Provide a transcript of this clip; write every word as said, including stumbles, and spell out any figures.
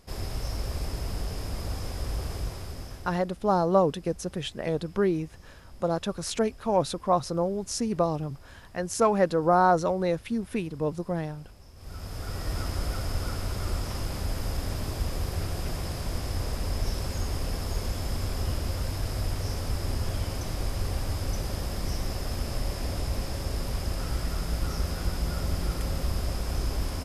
I had to fly low to get sufficient air to breathe, but I took a straight course across an old sea bottom, and so had to rise only a few feet above the ground.